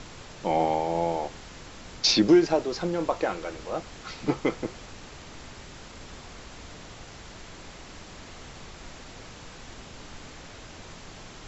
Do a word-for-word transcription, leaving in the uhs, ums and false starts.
어, 집을 사도 삼 년밖에 안 가는 거야?